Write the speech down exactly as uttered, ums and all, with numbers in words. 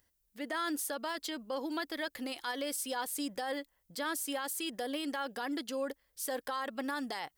विधान सभा च बहुमत रक्खने आह्‌ले सियासी दल जां सियासी दलें दा गंढ जोड़ सरकार बनांदा ऐ।